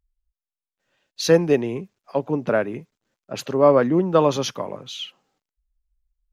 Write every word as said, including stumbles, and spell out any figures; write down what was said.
Saint-Denis, al contrari, es trobava lluny de les escoles.